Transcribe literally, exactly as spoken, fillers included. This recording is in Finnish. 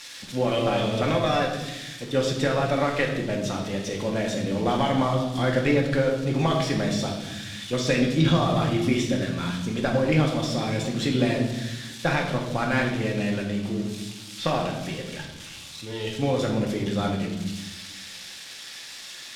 vuorolla. Sanotaan, että, että jos sitten siellä laita rakettipensaa siihen koneeseen, niin ollaan varmaan aika, tiedätkö, niin kuin maksimeissa, jos ei nyt ihan ala hifistelemään, niin mitä voi lihasmassaajasta niin silleen tähän kroppaan näin pieneillä niin kuin saada, tiedätkö. Niin. Mulla on semmoinen fiilis ainakin.